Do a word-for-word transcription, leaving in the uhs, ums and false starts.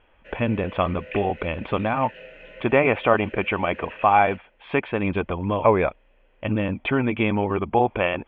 pendants on the bullpen. So now, today a starting pitcher might go five, six innings at the most. Oh, yeah. And then turn the game over to the bullpen.